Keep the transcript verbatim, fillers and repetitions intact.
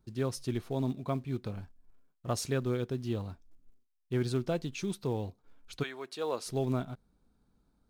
сидел с телефоном у компьютера, расследуя это дело, и в результате чувствовал, что его тело словно